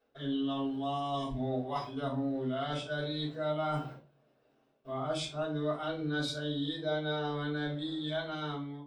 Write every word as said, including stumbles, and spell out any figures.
إلا الله وحده لا شريك له، وأشهد أن سيدنا ونبينا